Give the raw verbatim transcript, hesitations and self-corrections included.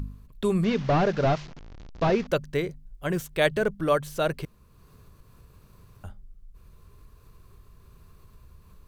तुम्ही bar graph, पाई तक्ते आणि scatter plots सारखे